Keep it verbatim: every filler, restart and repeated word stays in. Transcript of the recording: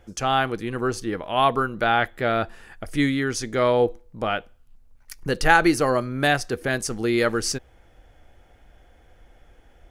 time with the University of Auburn back uh, a few years ago. But the Tabbies are a mess defensively ever since